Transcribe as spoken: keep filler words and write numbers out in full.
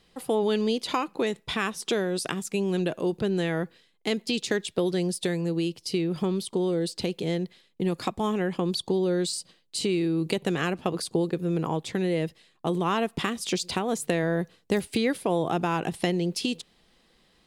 When we talk with pastors, asking them to open their empty church buildings during the week to homeschoolers, take in, you know, a couple hundred homeschoolers to get them out of public school, give them an alternative. A lot of pastors tell us they're they're fearful about offending teachers.